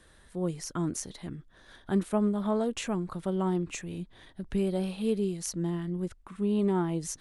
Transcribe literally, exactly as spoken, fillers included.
voice answered him, and from the hollow trunk of a lime tree appeared a hideous man with green eyes